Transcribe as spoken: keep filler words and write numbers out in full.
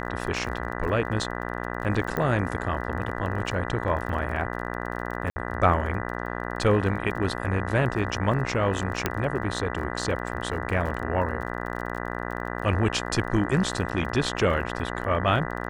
deficient in politeness, and declined the compliment, upon which I took off my hat, and, bowing, told him it was an advantage Munchausen should never be said to accept from so gallant a warrior. On which Tippoo instantly discharged his carbine,